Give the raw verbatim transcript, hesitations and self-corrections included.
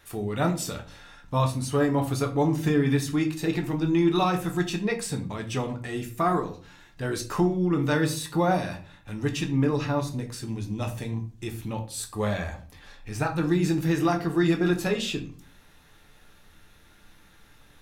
Forward answer. Barton Swaim offers up one theory this week taken from the new Life of Richard Nixon by John A. Farrell. There is cool and there is square, and Richard Milhous Nixon was nothing if not square. Is that the reason for his lack of rehabilitation?